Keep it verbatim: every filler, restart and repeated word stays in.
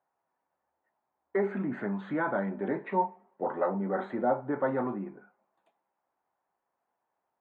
Es licenciada en Derecho por la Universidad de Valladolid.